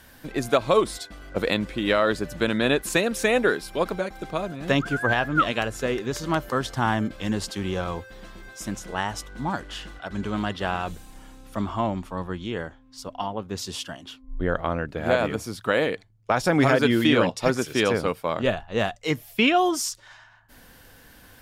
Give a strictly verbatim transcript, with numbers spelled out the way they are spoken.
is the host of N P R's It's Been a Minute, Sam Sanders. Welcome back to the pod, man. Thank you for having me. I got to say, this is my first time in a studio since last March. I've been doing my job from home for over a year, so all of this is strange. We are honored to have yeah, you. Yeah, this is great. Last time we How had you, you were in Texas, How does it feel too? so far? Yeah, yeah. It feels